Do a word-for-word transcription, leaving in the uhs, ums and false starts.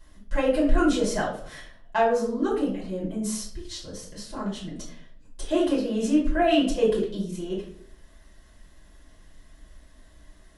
Pray compose yourself. I was looking at him in speechless astonishment. Take it easy, pray take it easy.